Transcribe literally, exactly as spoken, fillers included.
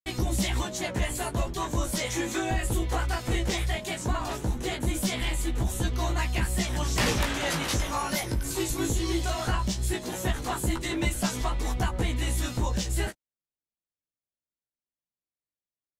Com zéro de peça dans ton vocé. Tu veux un sous pas ta pédère, t'inquiète pas, un couplet de viscère. C'est pour ceux qu'on a cassé. Rocher, les tirs en l'air. Si je me suis mis dans le rap, c'est pour faire passer des messages, pas pour taper des œufs.